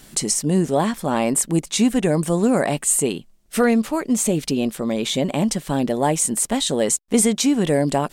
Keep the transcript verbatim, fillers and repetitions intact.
to smooth laugh lines with Juvederm Volure X C. For important safety information and to find a licensed specialist, visit Juvederm dot